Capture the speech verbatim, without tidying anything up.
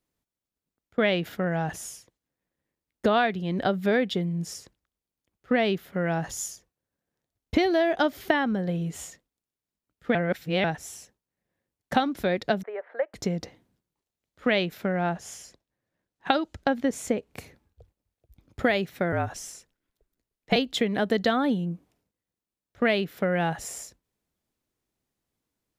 pray for us. Guardian of virgins, pray for us. Pillar of families, pray for us. Comfort of the afflicted, pray for us. Hope of the sick, pray for us. Patron of the dying, pray for us.